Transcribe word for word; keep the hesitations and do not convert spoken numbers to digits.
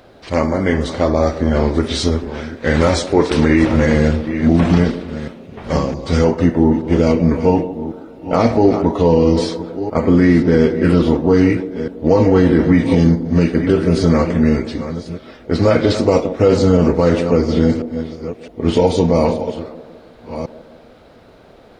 Hi, my name is Kyle Kenyala Richardson, and I support the Made Man movement uh, to help people get out and vote. I vote because I believe that it is a way, one way that we can make a difference in our community. It's not just about the president or the vice president, but it's also about